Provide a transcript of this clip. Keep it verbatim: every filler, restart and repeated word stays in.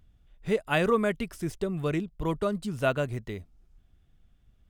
हे aromatic system वरील प्रोटॉनची जागा घेते.